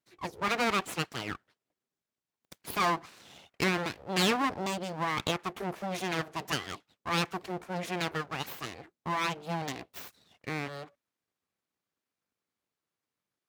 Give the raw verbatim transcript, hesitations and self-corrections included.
Because what about upside down? So, um, now maybe we're at the conclusion of the day, or at the conclusion of a lesson, or a unit. Um,